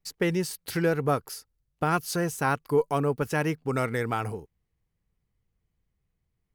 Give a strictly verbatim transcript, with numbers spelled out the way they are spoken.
Spanish thriller box पाँच सय सातको अनौपचारिक पुनर्निर्माण हो।